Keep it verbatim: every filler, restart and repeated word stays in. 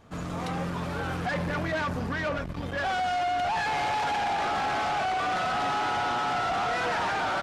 Hey, can we have some real enthusiasm?